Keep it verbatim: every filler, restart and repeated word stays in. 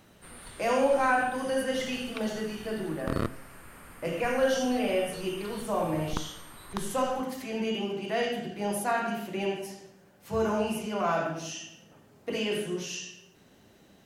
É honrar todas as vítimas da ditadura, aquelas mulheres e aqueles homens que só por defenderem o direito de pensar diferente foram exilados, presos,